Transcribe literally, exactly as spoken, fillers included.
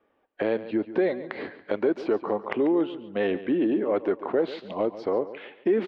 And you think, and that's your conclusion maybe, or the question also, if